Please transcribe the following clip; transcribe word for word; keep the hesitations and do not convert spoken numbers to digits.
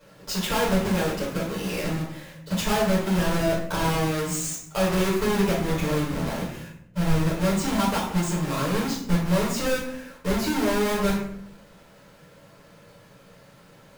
to try looking at it differently and to try looking at it as a way for you to get more joy in your life. And once you have that peace of mind, like once you're, once you no longer